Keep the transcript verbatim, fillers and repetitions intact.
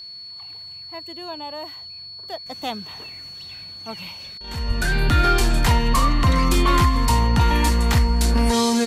Have to do another third attempt. Okay.